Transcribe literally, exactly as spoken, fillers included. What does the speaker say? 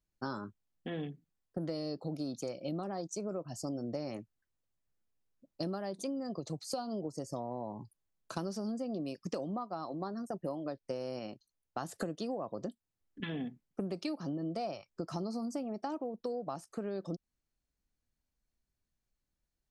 음. 근데 거기 이제 엠알아이 찍으러 갔었는데 엠알아이 찍는 그 접수하는 곳에서 간호사 선생님이 그때 엄마가 엄마는 항상 병원 갈 때 마스크를 끼고 가거든. 음. 근데 끼고 갔는데 그 간호사 선생님이 따로 또 마스크를 건